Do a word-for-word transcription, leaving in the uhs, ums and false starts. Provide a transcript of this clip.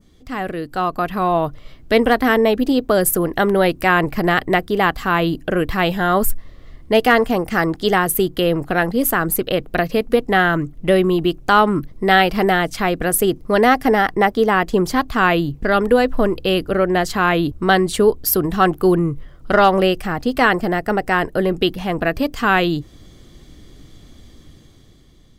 ไทยหรือกกท.เป็นประธานในพิธีเปิดศูนย์อำนวยการคณะนักกีฬาไทยหรือไทยเฮาส์ในการแข่งขันกีฬาซีเกมครั้งที่สามสิบเอ็ดประเทศเวียดนามโดยมีบิ๊กต้อมนายธนาชัยประสิทธิ์หัวหน้าคณะนักกีฬาทีมชาติไทยพร้อมด้วยพลเอกรณชัยมัญชุสุนทรกุลรองเลขาธิการคณะกรรมการโอลิมปิกแห่งประเทศไทย